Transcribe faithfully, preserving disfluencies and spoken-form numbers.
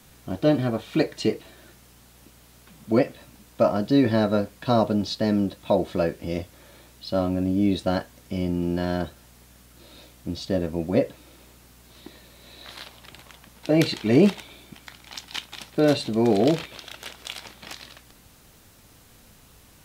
I don't have a flick tip whip, but I do have a carbon stemmed pole float here, so I'm going to use that in uh, instead of a whip. Basically, first of all,